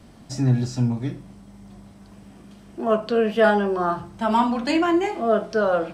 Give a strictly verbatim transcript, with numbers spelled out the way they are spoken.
Sinirlisin bugün. Otur canıma. Tamam buradayım anne. Otur.